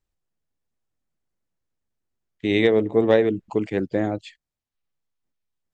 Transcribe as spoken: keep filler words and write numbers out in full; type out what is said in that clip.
ठीक है बिल्कुल भाई, बिल्कुल खेलते हैं आज।